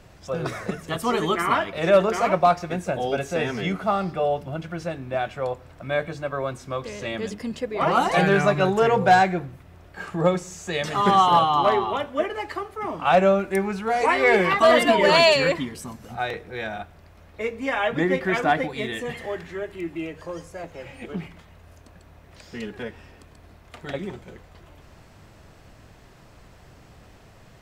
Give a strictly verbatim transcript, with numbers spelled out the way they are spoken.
But it's, it's, That's what it looks not? like. It, it looks not? like a box of incense, but it says salmon. Yukon Gold, one hundred percent natural, America's number one smoked there, salmon. There's a contributor. What? And there's like a little bag of gross salmon. Oh. Wait, what? Where did that come from? I don't. It was right Why here. I thought it was gonna be like jerky or something. I yeah. It, yeah, I would Maybe think, Chris I would think incense or jerky would be a close second. But... Who are you gonna pick? Who are you gonna pick?